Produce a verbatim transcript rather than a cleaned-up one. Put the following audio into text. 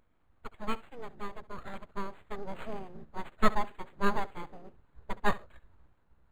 A collection of valuable articles from the Zoom was published as well as in the book.